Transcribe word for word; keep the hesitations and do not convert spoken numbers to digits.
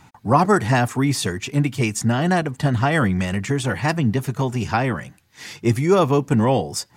Robert Half research indicates nine out of ten hiring managers are having difficulty hiring. If you have open roles,